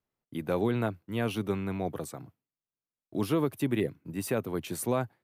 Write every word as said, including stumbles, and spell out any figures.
И довольно неожиданным образом. Уже в октябре, десятого числа,